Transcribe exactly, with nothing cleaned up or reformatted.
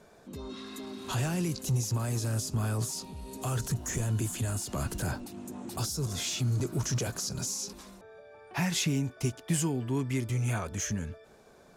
Hayal ettiğiniz Miles and Smiles artık Q N B Finansbank'ta. Asıl şimdi uçacaksınız. Her şeyin tek düz olduğu bir dünya düşünün.